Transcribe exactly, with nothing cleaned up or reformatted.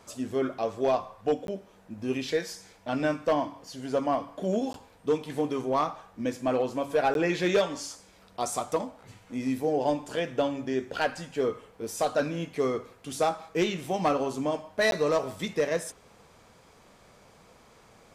qui veulent avoir beaucoup de richesses en un temps suffisamment court, donc ils vont devoir, mais malheureusement, faire allégeance à Satan. Ils vont rentrer dans des pratiques euh, sataniques, euh, tout ça, et ils vont malheureusement perdre leur vie terrestre.